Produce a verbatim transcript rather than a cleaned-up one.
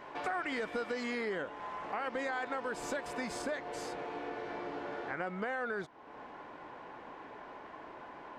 thirtieth of the year. R B I number sixty-six. And the Mariners